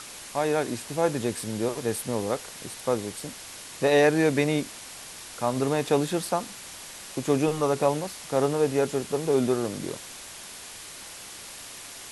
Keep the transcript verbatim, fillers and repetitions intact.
Hayır hayır, istifa edeceksin diyor resmi olarak. İstifa edeceksin. Ve eğer diyor beni kandırmaya çalışırsan bu çocuğun da da kalmaz. Karını ve diğer çocuklarını da öldürürüm diyor.